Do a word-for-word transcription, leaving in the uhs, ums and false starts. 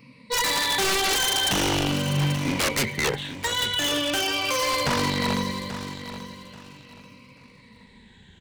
Noticias.